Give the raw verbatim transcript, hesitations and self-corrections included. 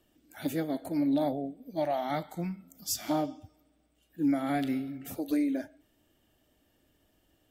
حفظكم الله ورعاكم أصحاب المعالي الفضيلة